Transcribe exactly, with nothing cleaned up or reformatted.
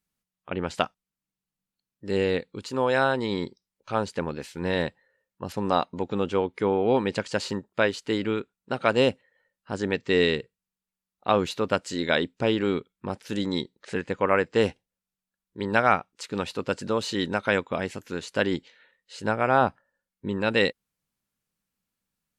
ありました。で、うちの親に関してもですね、まあそんな僕の状況をめちゃくちゃ心配している中で、初めて会う人たちがいっぱいいる祭りに連れてこられて、みんなが地区の人たち同士仲良く挨拶したりしながら、みんなで